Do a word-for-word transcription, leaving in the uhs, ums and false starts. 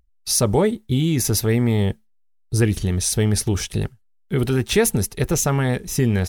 с собой и со своими зрителями, со своими слушателями. И вот эта честность — это самая сильная